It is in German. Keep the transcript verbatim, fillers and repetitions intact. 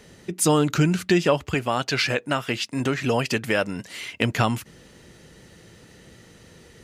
Sollen künftig auch private Chatnachrichten durchleuchtet werden. Im Kampf